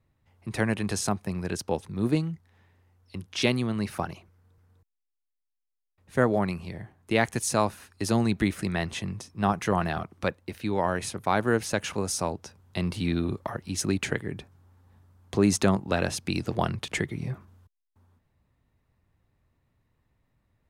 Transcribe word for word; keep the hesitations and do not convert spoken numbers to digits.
and turn it into something that is both moving and genuinely funny. Fair warning here, the act itself is only briefly mentioned, not drawn out, but if you are a survivor of sexual assault and you are easily triggered, please don't let us be the one to trigger you.